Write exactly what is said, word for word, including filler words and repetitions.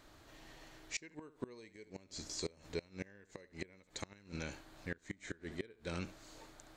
Should work really good once it's uh, done there, if I can get enough time in the near future to get it done.